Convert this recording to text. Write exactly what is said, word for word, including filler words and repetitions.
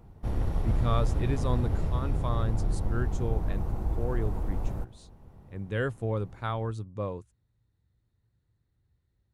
because it is on the confines of spiritual and corporeal creatures, and therefore the powers of both